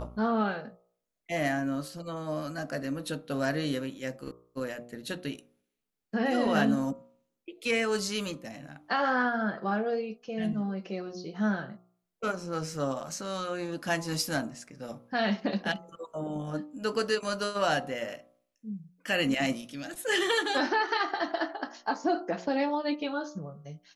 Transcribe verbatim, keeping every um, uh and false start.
はい。ええ、あの、その中でもちょっと悪い役をやってる。ちょっと、へ要はあえ。の、イケオジみたいな。ああ、悪い系のイケオジ。はい。そうそうそう、そういう感じの人なんですけど、はい。あの、どこでもドアでうん。彼に会いに行きます。あ、そっか、それもできますもんね。